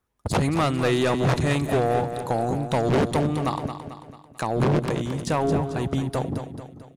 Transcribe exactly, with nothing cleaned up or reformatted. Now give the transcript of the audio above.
請問你有冇聽過港島東南九比洲喺邊度？